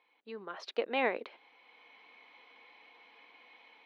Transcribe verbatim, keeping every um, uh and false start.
You must get married.